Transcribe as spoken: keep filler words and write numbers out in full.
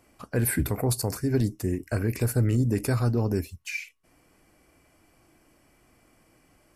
Elle fut en constante rivalité avec la famille des Karađorđević.